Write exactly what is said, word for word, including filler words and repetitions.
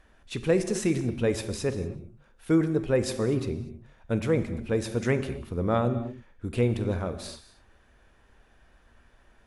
She placed a seat in the place for sitting, food in the place for eating, and drink in the place for drinking for the man who came to the house.